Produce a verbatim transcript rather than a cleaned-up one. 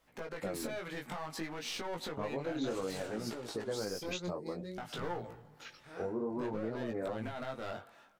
that the Conservative Party was sure to win. After all, by none other